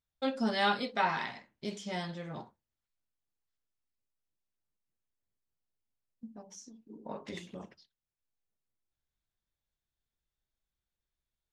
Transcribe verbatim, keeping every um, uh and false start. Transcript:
那可能要一百一天这种。一百四十，我必须多少？